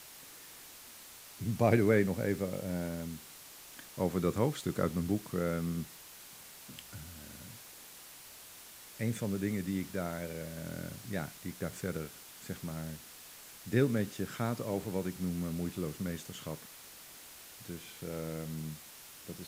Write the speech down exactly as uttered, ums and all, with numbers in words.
By the way, nog even uh, over dat hoofdstuk uit mijn boek. Um, uh, een van de dingen die ik daar, uh, ja, die ik daar verder, zeg maar, deel met je, gaat over wat ik noem uh, moeiteloos meesterschap. Dus um, dat is